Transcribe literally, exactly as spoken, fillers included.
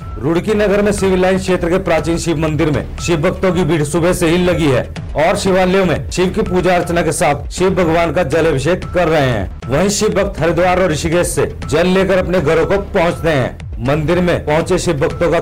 रुड़की नगर में civil line क्षेत्र के प्राचीन शिव मंदिर में शिव भक्तों की भीड़ सुबह से ही लगी है और शिवालयों में शिव की पूजा अर्चना के साथ शिव भगवान का जल अभिषेक कर रहे हैं। वहीं शिव भक्त हरिद्वार और ऋषिकेश से जल लेकर अपने घरों को पहुंचते हैं। मंदिर में पहुंचे शिव भक्तों का